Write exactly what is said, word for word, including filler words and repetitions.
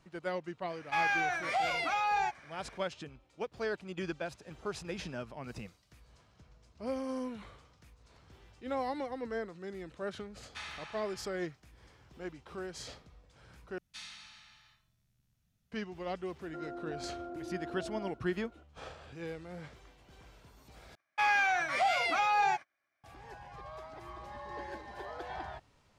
that that would be probably the ideal fit. Last question. What player can you do the best impersonation of on the team? Um, you know, I'm a, I'm a man of many impressions. I'll probably say maybe Chris. Chris. People, but I do a pretty good Chris. Can we see the Chris one, little preview? Yeah, man.